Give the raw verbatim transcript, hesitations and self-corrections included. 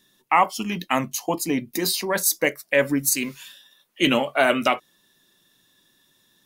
absolutely and totally disrespect every team, you know, um, that